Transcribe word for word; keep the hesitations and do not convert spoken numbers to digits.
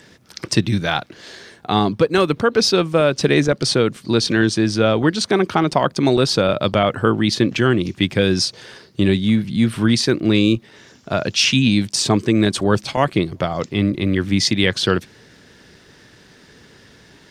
to do that. Um, but no, the purpose of uh, today's episode, listeners, is uh, we're just going to kind of talk to Melissa about her recent journey, because you know you've you've recently uh, achieved something that's worth talking about in in your V C D X certification.